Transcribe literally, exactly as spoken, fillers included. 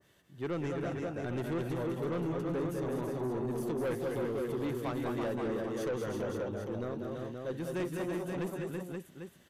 You don't need that. And if you you don't need to date someone who needs to wait for you to be finally at your shoulder, you know? Just date, listen, listen, listen.